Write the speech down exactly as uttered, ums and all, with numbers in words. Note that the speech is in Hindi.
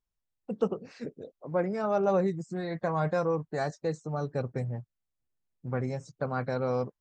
तो बढ़िया वाला वही जिसमें टमाटर और प्याज का इस्तेमाल करते हैं। बढ़िया से टमाटर और